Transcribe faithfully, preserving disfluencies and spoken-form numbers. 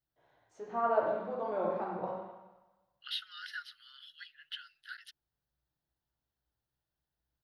其他的一部都没有看过。是吗？像什么《火影忍者》